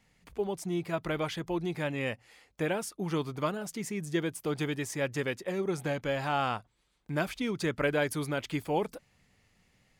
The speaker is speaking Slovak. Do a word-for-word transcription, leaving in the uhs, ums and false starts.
pomocníka pre vaše podnikanie. Teraz už od dvanásťtisícdeväťstodeväťdesiatdeväť eur z dé pé há. Navštívte predajcu značky Ford